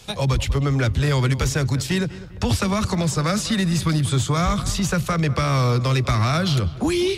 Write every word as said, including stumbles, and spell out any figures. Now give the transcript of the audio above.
Oh bah tu peux même l'appeler, on va lui passer un coup de fil pour savoir comment ça va, s'il est disponible ce soir, si sa femme n'est pas dans les parages. Oui.